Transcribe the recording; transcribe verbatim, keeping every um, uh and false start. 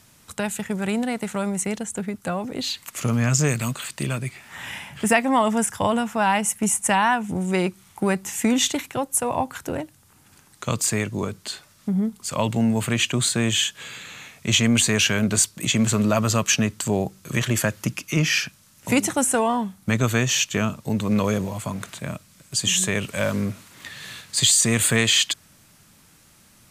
Ich darf dich über ihn reden. Ich freue mich sehr, dass du heute da bist. Ich freue mich auch sehr. Danke für die Einladung. Du sag mal, auf einer Skala von eins bis zehn, wie gut fühlst du dich gerade so aktuell? Geht sehr gut. Mhm. Das Album, das frisch draussen ist, ist immer sehr schön. Das ist immer so ein Lebensabschnitt, der wirklich fertig ist. Fühlt sich das so an? Mega fest, ja. Und ein neuer, der anfängt. Ja. Es ist, mhm. sehr, ähm, es ist sehr fest.